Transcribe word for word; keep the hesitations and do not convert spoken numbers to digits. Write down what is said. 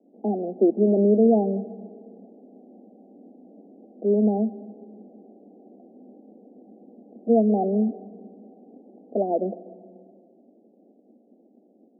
อ่านหนังสือพิมพ์วันนี้ได้ยังรู้ไหมเรื่องนั้นกลายเป็น